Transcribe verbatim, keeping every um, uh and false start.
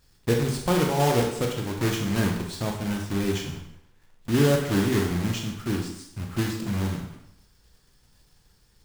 Yet in spite of all that such a vocation meant of self-renunciation, year after year the ancient priests increased in number.